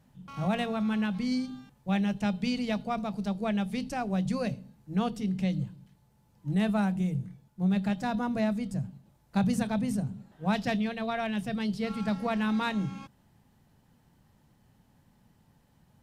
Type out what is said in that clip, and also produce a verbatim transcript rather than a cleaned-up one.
Na wale wa manabii wanatabiri ya kwamba kutakuwa na vita, wajue not in Kenya, never again. Mumekataa mambo ya vita kabisa kabisa. Wacha nione wale wanasema nchi yetu itakuwa na amani.